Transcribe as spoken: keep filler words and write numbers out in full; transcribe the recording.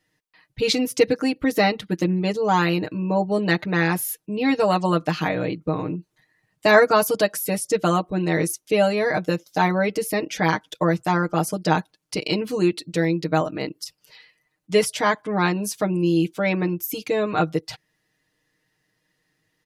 Patients typically present with a midline mobile neck mass near the level of the hyoid bone. Thyroglossal duct cysts develop when there is failure of the thyroid descent tract or thyroglossal duct to involute during development. This tract runs from the foramen cecum of the t-